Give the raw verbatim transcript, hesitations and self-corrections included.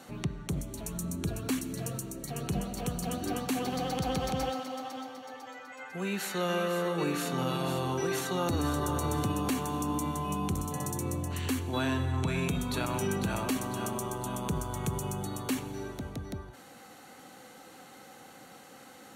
We flow, we flow, we flow when we don't know.